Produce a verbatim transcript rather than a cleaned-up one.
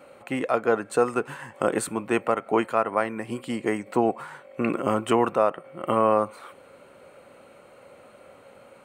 कि अगर जल्द इस मुद्दे पर कोई कार्रवाई नहीं की गई तो जोरदार